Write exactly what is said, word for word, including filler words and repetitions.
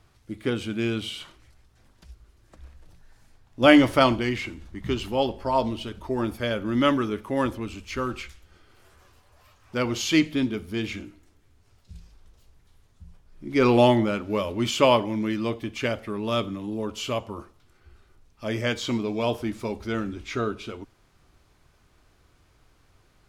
because it is laying a foundation because of all the problems that Corinth had. Remember that Corinth was a church that was seeped in division. You get along that well. We saw it when we looked at chapter eleven of the Lord's Supper. How you had some of the wealthy folk there in the church that